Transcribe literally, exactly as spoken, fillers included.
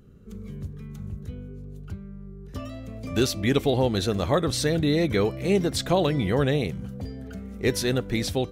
This beautiful home is in the heart of San Diego, and it's calling your name. It's in a peaceful